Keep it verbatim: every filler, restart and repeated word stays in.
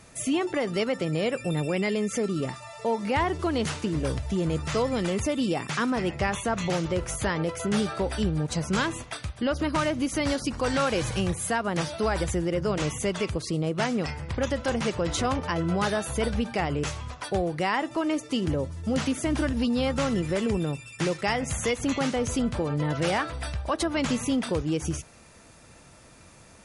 Siempre debe tener una buena lencería. Hogar con estilo. Tiene todo en lencería. Ama de casa, Bondex, Sanex, Nico y muchas más. Los mejores diseños y colores en sábanas, toallas, edredones, set de cocina y baño, protectores de colchón, almohadas cervicales. Hogar con estilo. Multicentro El Viñedo, nivel uno. Local C cincuenta y cinco, nave A, ocho veinticinco diecisiete.